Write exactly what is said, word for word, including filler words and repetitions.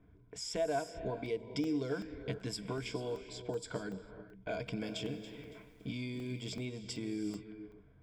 setup won't be a dealer at this virtual sports card uh, convention. You just needed to